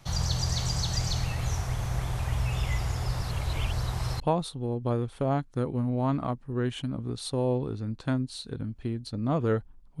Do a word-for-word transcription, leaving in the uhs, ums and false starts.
Possible by the fact that when one operation of the soul is intense, it impedes another,